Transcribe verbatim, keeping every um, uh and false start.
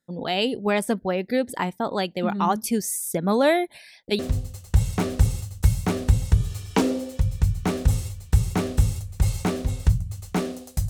way, whereas the boy groups, I felt like they were mm-hmm. all too similar. They-